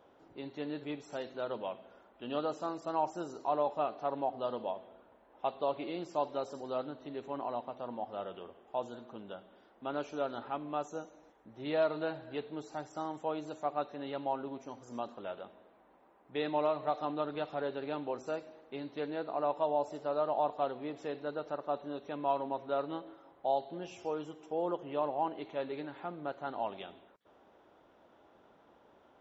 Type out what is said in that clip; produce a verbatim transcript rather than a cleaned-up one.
internet veb saytlari bor. Dunyoda son sanoqsiz aloqa tarmoqlari bor. Hattoki eng soddasi ularning telefon aloqa tarmoqlaridir hozirgi kunda. Mana shularning hammasi deyarli yetmish sakson foiz faqatgina yomonlik uchun xizmat qiladi. Bemalol raqamlarga qaraydigan bo'lsak, internet aloqa vositalari orqali veb-saytlarda tarqatilayotgan ma'lumotlarni oltmish foiz to'liq yolg'on ekanligini hamma tan olgan.